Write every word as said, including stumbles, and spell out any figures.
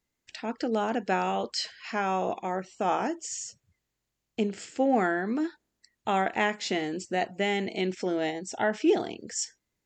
I've talked a lot about how our thoughts inform our actions that then influence our feelings.